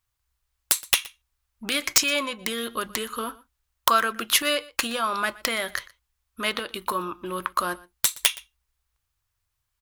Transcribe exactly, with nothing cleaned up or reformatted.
Bik tye ni diki odiko kot obi cwe ki yamo matek medo i kom lut kot.